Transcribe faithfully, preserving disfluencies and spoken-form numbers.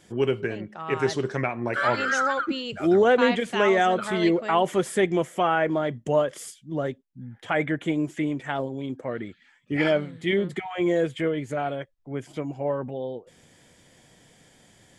would have been if this would have come out in like I August. Mean, there won't be Let me just lay out to you Quinn. Alpha Sigma Phi my butts like Tiger King themed Halloween party. You're gonna have dudes going as Joey Exotic with some horrible